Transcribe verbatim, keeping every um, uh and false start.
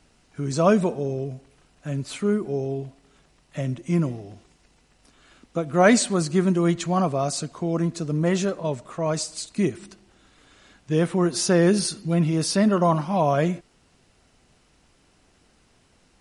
who is over all and through all and in all. But grace was given to each one of us according to the measure of Christ's gift. Therefore it says, when he ascended on high,